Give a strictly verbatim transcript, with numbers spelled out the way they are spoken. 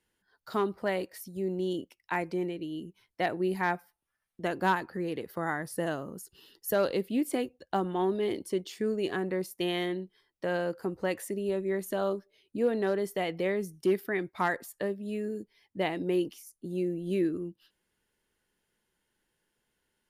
complex, unique identity that we have, that God created for ourselves. So if you take a moment to truly understand the complexity of yourself, you will notice that there's different parts of you that makes you you.